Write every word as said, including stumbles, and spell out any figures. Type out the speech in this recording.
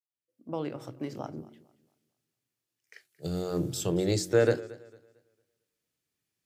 boli ochotní zvládnuť. Um, som minister.